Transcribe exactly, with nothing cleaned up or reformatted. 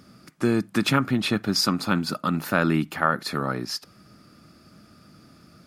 The the championship is sometimes unfairly characterised.